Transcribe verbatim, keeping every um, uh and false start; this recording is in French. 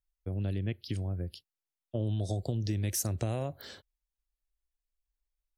on a les mecs qui vont avec. On rencontre des mecs sympas.